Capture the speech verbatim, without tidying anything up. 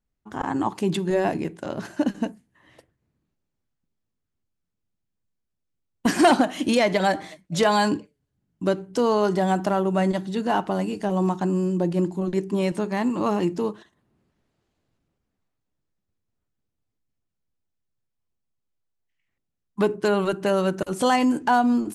kan oke juga gitu. Iya, jangan jangan betul, jangan terlalu banyak juga apalagi kalau makan bagian kulitnya itu kan. Wah, itu betul betul betul. Selain em,